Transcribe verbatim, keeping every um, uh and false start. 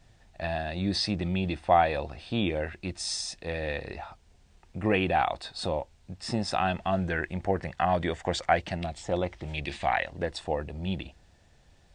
uh, you see the MIDI file here, it's uh, grayed out. So since I'm under importing audio, of course I cannot select the MIDI file. That's for the MIDI.